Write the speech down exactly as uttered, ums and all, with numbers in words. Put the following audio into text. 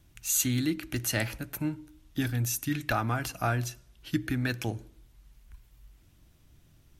Selig bezeichneten ihren Stil damals als „Hippie Metal“.